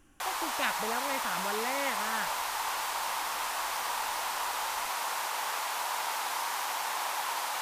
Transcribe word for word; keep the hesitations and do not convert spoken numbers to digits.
ก็กูกลับไปแล้วไงสามวันแรกอ่ะ